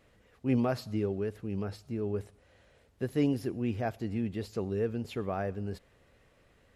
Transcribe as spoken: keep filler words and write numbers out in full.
we must deal with. We must deal with the things that we have to do just to live and survive in this.